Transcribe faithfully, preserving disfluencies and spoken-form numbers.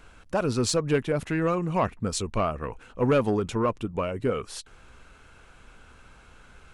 That is a subject after your own heart, Messer Pyro, a revel interrupted by a ghost.